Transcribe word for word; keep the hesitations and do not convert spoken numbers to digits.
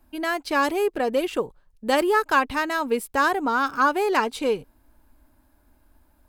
તેના ચારેય પ્રદેશો દરિયાકાંઠાના વિસ્તારમાં આવેલા છે.